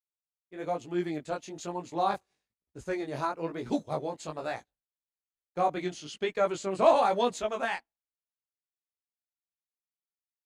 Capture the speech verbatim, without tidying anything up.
You know, God's moving and touching someone's life. The thing in your heart ought to be, oh, I want some of that. God begins to speak over someone, oh, I want some of that.